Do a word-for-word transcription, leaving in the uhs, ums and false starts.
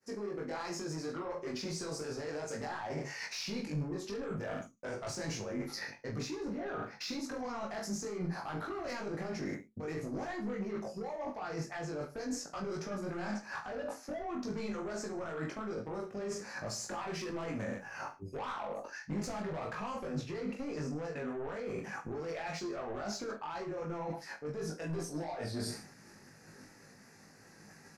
Typically, if a guy says he's a girl and she still says, hey, that's a guy, she misgendered them, uh, essentially. But she doesn't care. She's going on X and saying, I'm currently out of the country, but if what I've written here qualifies as an offense under the terms of the new act, I look forward to being arrested when I return to the birthplace of Scottish Enlightenment. Wow. You talk about confidence. J K is letting it rain. Will they actually arrest her? I don't know. But this, and this law is just...